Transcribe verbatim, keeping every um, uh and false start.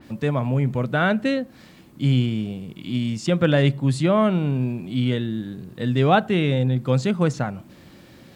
Son temas muy importantes y, y siempre la discusión y el, el debate en el Consejo es sano.